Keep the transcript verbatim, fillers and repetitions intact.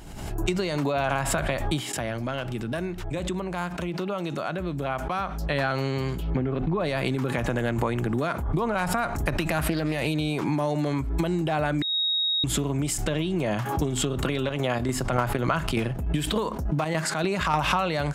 Itu yang gue rasa kayak ih sayang banget gitu. Dan gak cuman karakter itu doang gitu, ada beberapa yang menurut gue ya, ini berkaitan dengan poin kedua, gue ngerasa ketika filmnya ini mau mem- mendalami unsur misterinya, unsur thrillernya di setengah film akhir, justru banyak sekali hal-hal yang